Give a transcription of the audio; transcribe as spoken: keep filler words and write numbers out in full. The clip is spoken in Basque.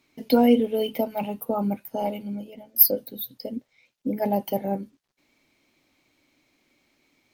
Proiektua hirurogeita hamarreko hamarkadaren amaieran sortu zuten Ingalaterran.